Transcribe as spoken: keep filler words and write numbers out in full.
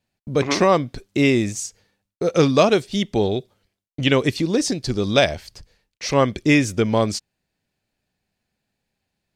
But mm-hmm. Trump is a lot of people, you know, if you listen to the left, Trump is the monster.